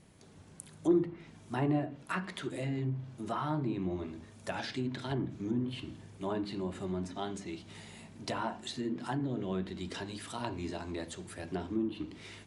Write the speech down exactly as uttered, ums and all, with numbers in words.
Und meine aktuellen Wahrnehmungen, da steht dran, München, neunzehn Uhr fünfundzwanzig. Da sind andere Leute, die kann ich fragen, die sagen, der Zug fährt nach München.